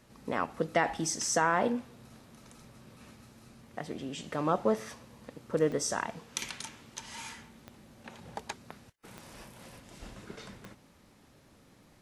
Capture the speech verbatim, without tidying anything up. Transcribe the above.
Now put that piece aside. That's what you should come up with. And put it aside.